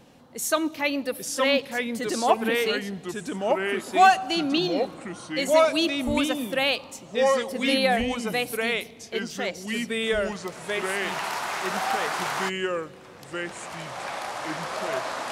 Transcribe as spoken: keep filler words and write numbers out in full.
is some kind of threat kind to, of democracy. Threat to democracy. What they mean democracy. is what that we pose a threat to their vested interests. We their vested interests.